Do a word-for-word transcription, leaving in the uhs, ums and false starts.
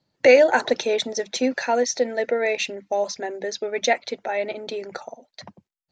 Bail applications of two Khalistan Liberation Force members were rejected by an Indian court.